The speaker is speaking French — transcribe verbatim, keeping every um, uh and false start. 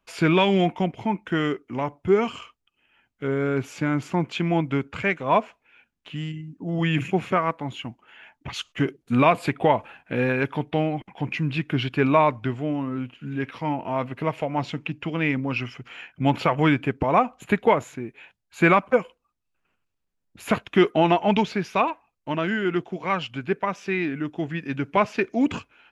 C'est là où on comprend que la peur, euh, c'est un sentiment de très grave qui, où il faut faire attention. Parce que là, c'est quoi? Euh, quand on, quand tu me dis que j'étais là devant euh, l'écran avec la formation qui tournait et moi, je, fais- mon cerveau, il n'était pas là, c'était quoi? C'est, c'est la peur. Certes qu'on a endossé ça, on a eu le courage de dépasser le Covid et de passer outre.